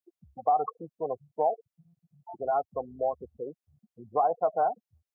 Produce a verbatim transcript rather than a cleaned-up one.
about a teaspoon of salt. You can add some more to taste. And dry pepper.